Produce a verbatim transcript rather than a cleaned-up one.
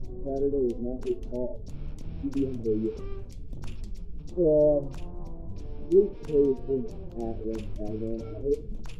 Saturday is not his call. You be humble, you. Um, Luke Perry is at Red Tag, man. I hope